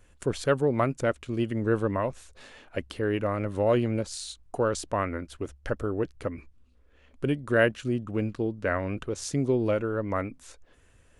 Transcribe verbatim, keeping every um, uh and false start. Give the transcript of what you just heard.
For several months after leaving Rivermouth, I carried on a voluminous correspondence with Pepper Whitcomb, but it gradually dwindled down to a single letter a month,